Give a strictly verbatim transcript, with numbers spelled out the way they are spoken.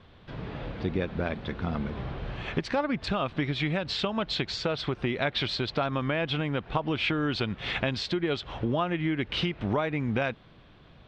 to get back to comedy. It's got to be tough because you had so much success with The Exorcist. I'm imagining the publishers and, and studios wanted you to keep writing that